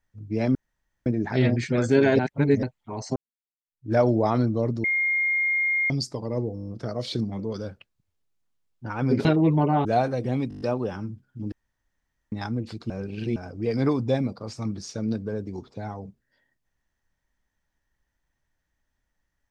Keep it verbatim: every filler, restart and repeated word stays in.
بيعمل الحاجة هي مش ممكن مزارع العادية عصار. لو عامل برضو مستغربة وما تعرفش الموضوع ده. عامل ده ف... أول مرة أعرف. لا لا جامد أوي يا عم. يعني عامل فطير بيعمله قدامك أصلا بالسمنة البلدي وبتاعه.